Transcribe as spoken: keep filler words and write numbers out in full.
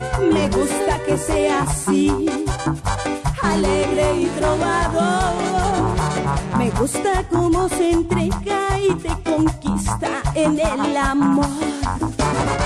Me gusta que sea así, alegre y trovador. Me gusta cómo se entrega y te conquista en el amor.